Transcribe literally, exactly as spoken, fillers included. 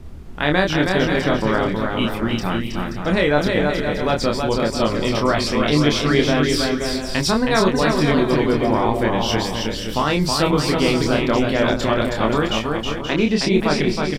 I imagine I it's going to pick up around E three time. But hey, that's okay. It lets us look at some interesting industry events. And something I would like to do a little bit more often is just find some of the games that don't get a ton of coverage. I need to see if I can